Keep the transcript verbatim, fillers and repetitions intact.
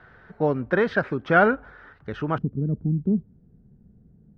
con tres Azuchal, que suma sus primeros puntos.